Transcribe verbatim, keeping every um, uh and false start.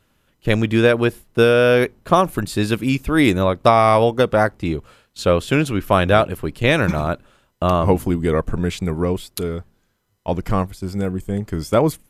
Can we do that with the conferences of E three? And they're like, ah, we'll get back to you. So as soon as we find out if we can or not. Um, Hopefully we get our permission to roast the, all the conferences and everything, because that was